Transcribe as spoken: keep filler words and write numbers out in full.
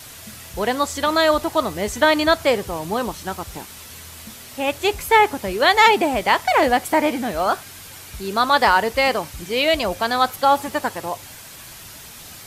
俺の知らない男の飯代になっているとは思いもしなかったよ。ケチくさいこと言わないで、だから浮気されるのよ。今まである程度自由にお金は使わせてたけど、